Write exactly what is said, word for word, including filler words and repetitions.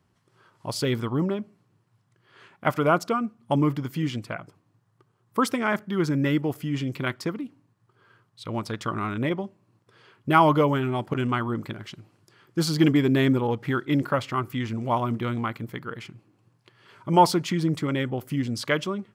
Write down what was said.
I'll save the room name. After that's done, I'll move to the Fusion tab. First thing I have to do is enable Fusion connectivity. So once I turn on enable, now I'll go in and I'll put in my room connection. This is going to be the name that will appear in Crestron Fusion while I'm doing my configuration. I'm also choosing to enable Fusion scheduling